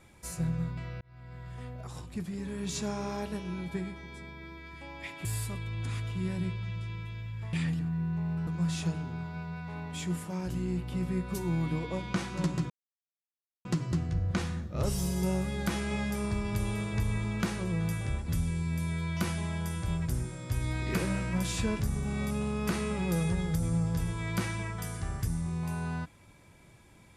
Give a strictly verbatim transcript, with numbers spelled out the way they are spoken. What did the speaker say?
زمان اخوك بيرجع للبيت بحكي قصة بتحكي يا ريت حلو ما شاء الله بشوف عليكي بيقولوا الله الله يا ما شاء الله.